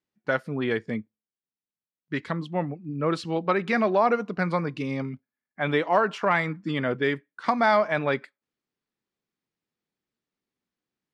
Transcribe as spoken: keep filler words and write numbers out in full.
definitely, I think, becomes more noticeable. But again, a lot of it depends on the game, and they are trying, you know, they've come out and like